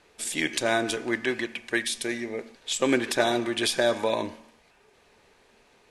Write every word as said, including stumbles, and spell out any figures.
A few times that we do get to preach to you, but so many times we just have um,